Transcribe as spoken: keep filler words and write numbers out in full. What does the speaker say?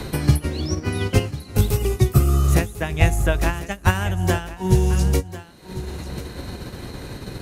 세상에서 가장 아름다운